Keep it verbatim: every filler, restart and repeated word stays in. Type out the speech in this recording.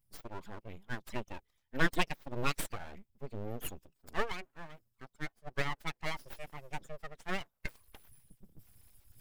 So I thought, okay, I'll take it. And I'll take it for the next guy. If we can move something. All right, all right. I'll take it for the I'll take that and see if I can get some for the trail.